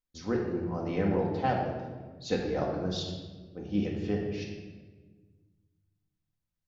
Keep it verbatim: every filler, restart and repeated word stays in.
"It's written on the emerald tablet," said the alchemist, when he had finished.